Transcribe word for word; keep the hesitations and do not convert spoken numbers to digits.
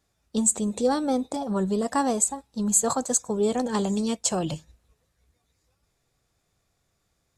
instintivamente volví la cabeza y mis ojos descubrieron a la Niña Chole.